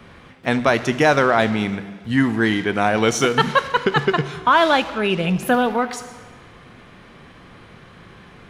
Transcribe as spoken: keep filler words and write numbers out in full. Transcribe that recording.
And by together, I mean you read and I listen. I like reading, so it works